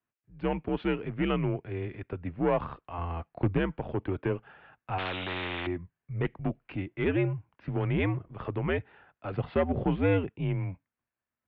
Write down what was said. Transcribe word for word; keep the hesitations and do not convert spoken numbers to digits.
ג'ון פרוסר הביא לנו את הדיווח הקודם פחות או יותר על מקבוק אירים, צבעוניים וכדומה, אז עכשיו הוא חוזר עם